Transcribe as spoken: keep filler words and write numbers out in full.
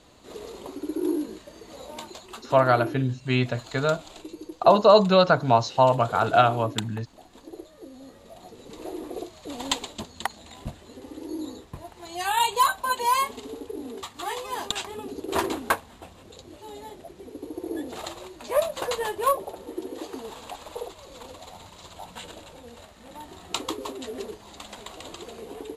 تتفرج على فيلم في بيتك كده، او تقضي وقتك مع اصحابك على القهوة في البلاي.